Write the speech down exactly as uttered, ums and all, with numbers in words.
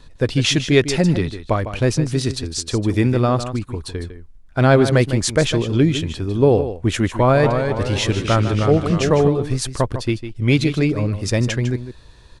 that he should be attended by pleasant visitors till within the last week or two. And I was making special allusion to the law, which required that he should abandon all control of his property immediately on his entering the